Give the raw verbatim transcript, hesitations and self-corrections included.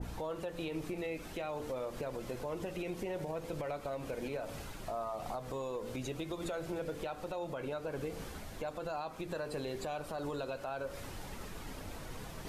कौन सा टीएमसी ने क्या क्या बोलते हैं कौन सा टीएमसी ने बहुत बड़ा काम कर लिया, आ, अब बीजेपी को भी चांस मिला, पर क्या पता वो बढ़िया कर दे, क्या पता आपकी तरह चले। चार साल वो लगातार